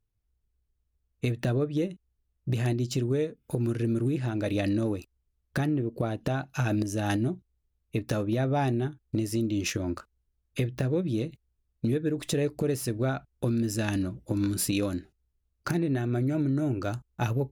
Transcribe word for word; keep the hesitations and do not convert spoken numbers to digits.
Ebitabo bye bihandikirwe omu rurimi rw'ihanga rya Norway kandi nibikwata aha mizaano, ebitabo by'abaana n'ezindi nshonga. Ebitabo bye nibyo birikukira kukoresibwa omu mizaano omu nsi yoona kandi namanywa munonga ahabw'okuba